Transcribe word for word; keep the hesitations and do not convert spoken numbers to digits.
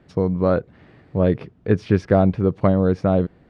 but like it's just gotten to the point where it's not even